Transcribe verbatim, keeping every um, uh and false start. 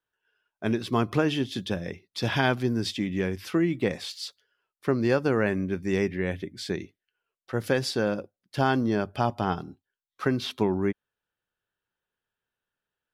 And it's my pleasure today to have in the studio three guests from the other end of the Adriatic Sea. Professor Tanja Papan, Principal Researcher